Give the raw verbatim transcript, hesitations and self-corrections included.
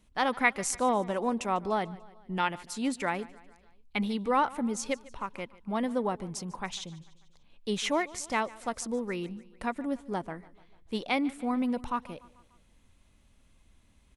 That'll crack a skull, but it won't draw blood. Not if it's used right. And he brought from his hip pocket one of the weapons in question. A short, stout, flexible reed, covered with leather, the end forming a pocket.